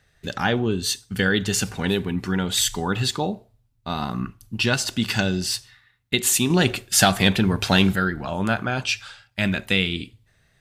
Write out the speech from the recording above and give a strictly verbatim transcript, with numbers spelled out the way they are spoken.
I was very disappointed when Bruno scored his goal, um, just because it seemed like Southampton were playing very well in that match and that they